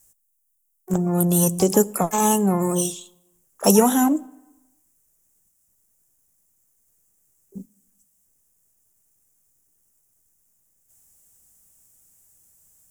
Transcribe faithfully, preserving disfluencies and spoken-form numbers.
Ngồi nè, tụi tôi còn ba người. Bà vô không?